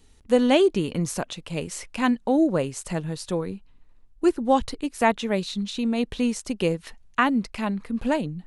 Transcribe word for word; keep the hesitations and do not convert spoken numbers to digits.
The lady in such a case can always tell her story, with what exaggeration she may please to give, and can complain.